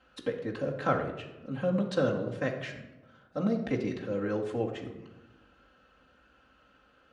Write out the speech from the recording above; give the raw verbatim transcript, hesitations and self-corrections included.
respected her courage and her maternal affection, and they pitied her ill fortune.